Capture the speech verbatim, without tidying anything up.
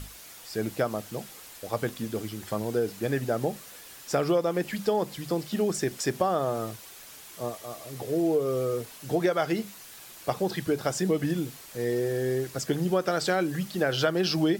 C'est le cas maintenant. On rappelle qu'il est d'origine finlandaise, bien évidemment. C'est un joueur d'un mètre quatre-vingt-dix, quatre-vingts kilos. C'est, c'est pas un, un, un gros, euh, gros gabarit. Par contre, il peut être assez mobile. Et... Parce que le niveau international, lui qui n'a jamais joué,